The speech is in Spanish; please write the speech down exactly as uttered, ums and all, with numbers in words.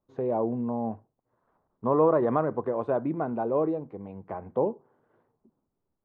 sé, aún no, no logra llamarme, porque, o sea, vi Mandalorian, que me encantó,